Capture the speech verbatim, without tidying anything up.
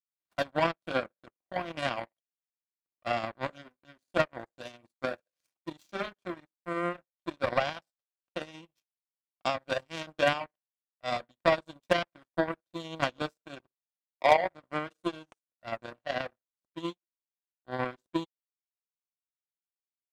I want to, to point out, uh, we'll do, do several things, but be sure to refer to the last page of the handout, uh, because in chapter fourteen I listed all the verses uh, that have speak or speak